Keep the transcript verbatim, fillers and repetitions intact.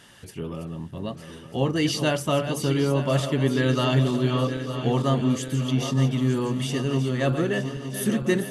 Getiriyorlar adamı falan. Orada işler sarpa sarıyor, başka birileri dahil oluyor. Oradan uyuşturucu işine giriyor, bir şeyler oluyor. Ya böyle sürüklenip